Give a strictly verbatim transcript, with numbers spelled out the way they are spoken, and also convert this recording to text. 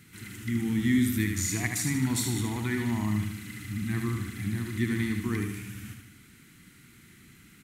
You will use the exact same muscles all day long, and never, and never give any a break.